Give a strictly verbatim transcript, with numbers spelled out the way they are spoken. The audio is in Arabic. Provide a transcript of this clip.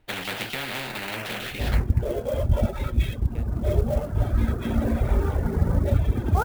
الفاتيكان اه انا عملت فيها